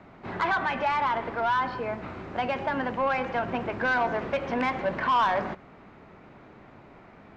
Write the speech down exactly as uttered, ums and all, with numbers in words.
I help my dad out at the garage here, but I guess some of the boys don't think that girls are fit to mess with cars.